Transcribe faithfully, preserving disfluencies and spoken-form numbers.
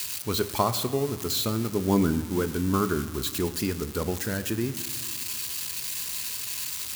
Was it possible that the son of the woman who had been murdered was guilty of the double tragedy?